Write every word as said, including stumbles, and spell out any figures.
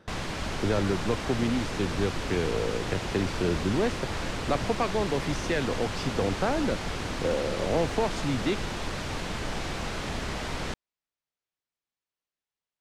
C'est-à-dire le bloc communiste dire que capitaliste de l'Ouest, la propagande officielle occidentale euh, renforce l'idée